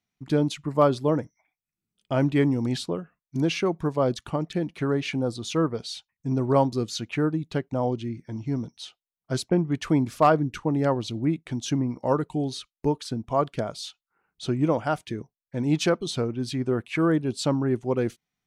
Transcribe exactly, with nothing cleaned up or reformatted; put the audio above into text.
to Unsupervised Learning. I'm Daniel Miessler, and this show provides content curation as a service in the realms of security, technology, and humans. I spend between five and twenty hours a week consuming articles, books, and podcasts, so you don't have to. And each episode is either a curated summary of what I've